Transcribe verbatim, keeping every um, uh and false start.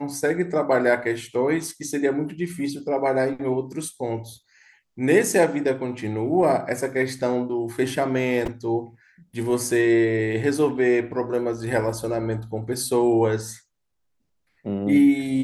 consegue trabalhar questões que seria muito difícil trabalhar em outros pontos. Nesse A Vida Continua, essa questão do fechamento, de você resolver problemas de relacionamento com pessoas, Hum, e